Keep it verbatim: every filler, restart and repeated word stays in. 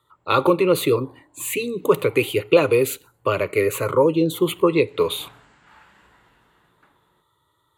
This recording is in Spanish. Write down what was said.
A continuación, cinco estrategias claves para que desarrollen sus proyectos.